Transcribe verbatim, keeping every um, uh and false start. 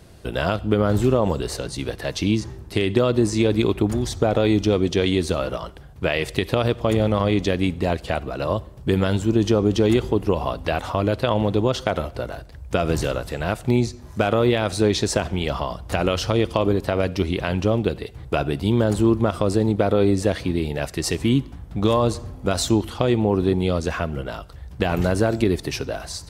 نقل به منظور آماده سازی و تجهیز تعداد زیادی اتوبوس برای جابجایی زائران و افتتاح پایانه‌های جدید در کربلا به منظور جابجایی خودروها در حالت آماده باش قرار دارد و وزارت نفت نیز برای افزایش سهمیه‌ها تلاش‌های قابل توجهی انجام داده و بدین منظور مخازنی برای ذخیره نفت سفید، گاز و سوخت‌های مورد نیاز حمل و نقل در نظر گرفته شده است.